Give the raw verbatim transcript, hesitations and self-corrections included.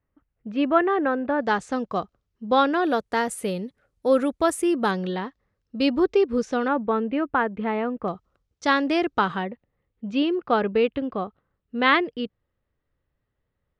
ଜୀବନାନନ୍ଦ ଦାସଙ୍କ ବନଲତା ସେନ୍ ଓ ରୂପସୀ ବାଂଲା, ବିଭୂତିଭୂଷଣ ବନ୍ଦ୍ୟୋପାଧ୍ୟାୟଙ୍କ ଚାନ୍ଦେର୍ ପାହାଡ଼୍, gym କର୍ବେଟ୍‌ଙ୍କ man ଇଟର୍